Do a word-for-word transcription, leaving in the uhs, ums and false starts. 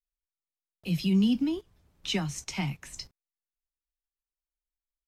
If you need me, just text.